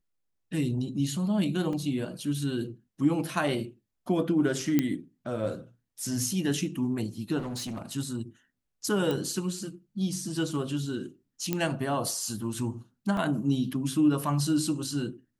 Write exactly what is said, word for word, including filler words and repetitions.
哎，你你说到一个东西啊，就是不用太过度的去呃仔细的去读每一个东西嘛，就是这是不是意思就说就是尽量不要死读书？那你读书的方式是不是